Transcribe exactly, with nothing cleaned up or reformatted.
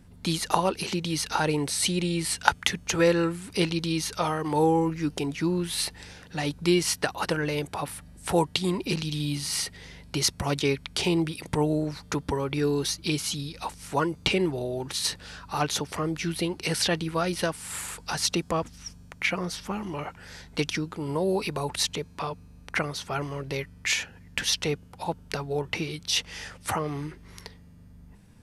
These all L E Ds are in series, up to twelve L E Ds or more you can use. Like this, the other lamp of fourteen L E Ds. This project can be improved to produce A C of one hundred ten volts, also from using extra device of a step-up transformer. That you know about step-up transformer, that to step up the voltage from